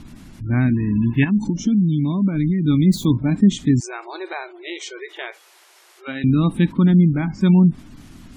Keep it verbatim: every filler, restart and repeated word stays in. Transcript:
بله میگم خوب شد نیما برای ادامه صحبتش به زمان برنامه اشاره کرد و الا فکر کنم این بحثمون